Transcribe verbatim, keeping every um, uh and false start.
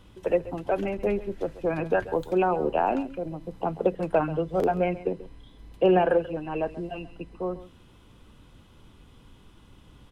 Presuntamente hay situaciones de acoso laboral que no se están presentando solamente en la Regional Atlántico,